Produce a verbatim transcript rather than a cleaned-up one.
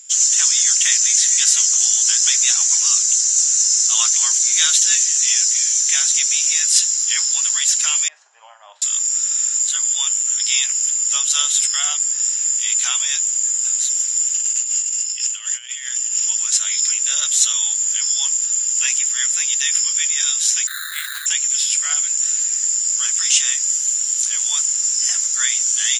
Tell me your techniques if you got something cool that maybe I overlooked. I like to learn from you guys too, and if you guys give me hints, everyone that reads the comments, they learn also. So everyone, again, thumbs up, subscribe, and comment. It's dark out here. I'm gonna go inside and get cleaned up. So everyone, thank you for everything you do for my videos. Thank you, thank you for subscribing. Really appreciate it. Everyone, have a great day.